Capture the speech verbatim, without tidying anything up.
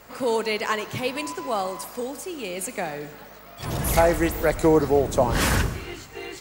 Recorded, and it came into the world forty years ago. Favourite record of all time?